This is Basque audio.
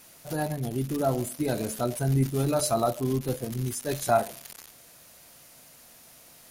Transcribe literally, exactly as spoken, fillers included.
gizartearen egitura guztiak estaltzen dituela salatu dute feministek sarri.